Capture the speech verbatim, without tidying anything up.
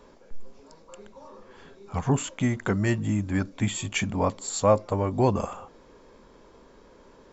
русские комедии две тысячи двадцатого года